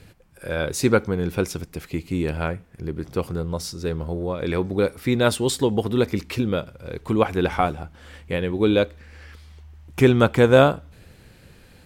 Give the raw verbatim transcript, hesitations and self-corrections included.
سيبك من الفلسفة التفكيكية هاي اللي بتاخذ النص زي ما هو، اللي هو بقول في ناس وصلوا بأخذوا لك الكلمة كل واحدة لحالها. يعني بقول لك كلمة كذا